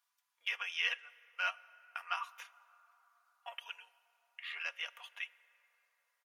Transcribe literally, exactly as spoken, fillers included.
Gabriel bat à Marthe. Entre nous, je l'avais apporté.